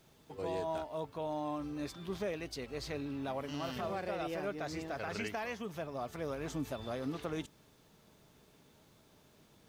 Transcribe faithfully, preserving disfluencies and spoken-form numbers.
O con, o con dulce de leche, que es el, la guarrería mm, favorita de Alfredo, el taxista. Taxista, eres un cerdo, Alfredo, eres un cerdo, no te lo he dicho.